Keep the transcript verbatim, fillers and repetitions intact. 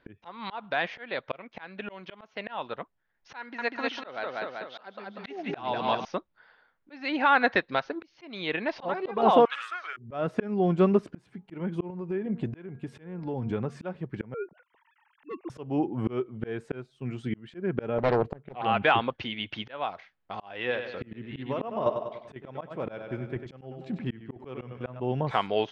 Tamam abi, ben şöyle yaparım. Kendi loncama seni alırım. Sen bize kılıç da ver. ver, ver. Abi, biz bile almazsın. Bize ihanet etmezsin. Biz senin yerine sana level ben, sonra, ben senin loncanda spesifik girmek zorunda değilim ki. Derim ki senin loncana silah yapacağım. Nasıl bu V S sunucusu gibi bir şey değil. Beraber ortak yapalım. Abi şey. Ama PvP'de var. Hayır. PvP var ama tek amaç var. Herkesin tek canı olduğu için PvP o kadar ön planda olmaz. Tamam olsun.